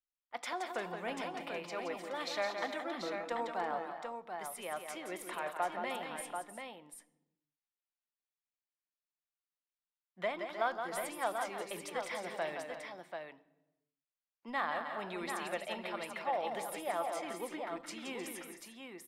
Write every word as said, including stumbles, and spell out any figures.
A telephone ring indicator with flasher and a remote doorbell. The C L two is powered by the mains. Then plug the C L two into the telephone. Now, when you receive an incoming call, the C L two will be put to use.